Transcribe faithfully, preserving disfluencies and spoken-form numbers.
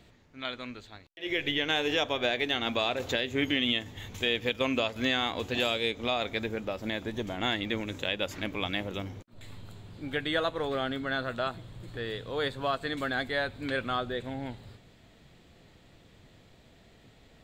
नाले तुहानूं दस्सांगे। जी गड्डी है ना ये आप बह के जाना बाहर चाय चूही पीनी है तो फिर तुहानूं दसदे आं उत्थे जाके खलार के तो फिर दसने ये बहना असीं तो हुण चाय दसने पिलाने फिर तुहानूं। गड्डी वाला प्रोग्राम नहीं बनया साडा ते ओह इस वास्ते नहीं बनया कि मेरे नाल देखो